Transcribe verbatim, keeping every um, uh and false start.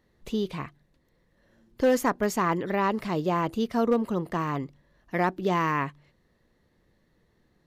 ที่ค่ะโทรศัพท์ประสานร้านขายยาที่เข้าร่วมโครงการรับยา